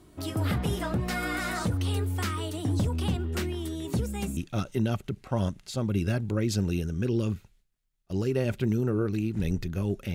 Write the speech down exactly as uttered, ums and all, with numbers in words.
Uh, enough to prompt somebody that brazenly in the middle of a late afternoon or early evening to go